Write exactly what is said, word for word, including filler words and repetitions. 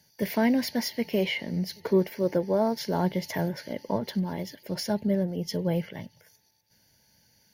The final specifications called for the world's largest telescope optimized for sub-millimeter wavelengths.